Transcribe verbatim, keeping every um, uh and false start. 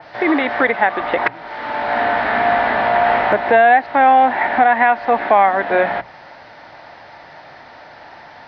Seem to be pretty happy chicken. But uh, that's what, all, what I have so far. The